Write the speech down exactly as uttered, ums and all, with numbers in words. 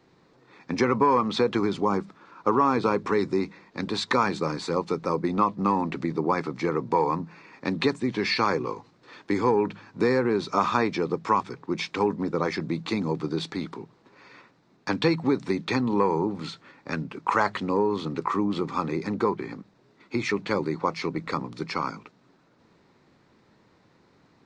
And Jeroboam said to his wife, Arise, I pray thee, and disguise thyself, that thou be not known to be the wife of Jeroboam, and get thee to Shiloh. Behold, there is Ahijah the prophet, which told me that I should be king over this people. And take with thee ten loaves, and cracknels, and a cruse of honey, and go to him. He shall tell thee what shall become of the child.